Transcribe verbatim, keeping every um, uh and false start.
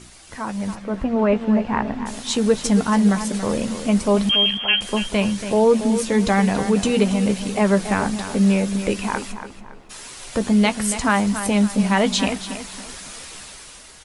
Caught him slipping away from the cabin. She whipped him unmercifully and told him the frightful thing old Mister D'Arnot would do to him if he ever found him near the big house. But the next time Samson had a chance,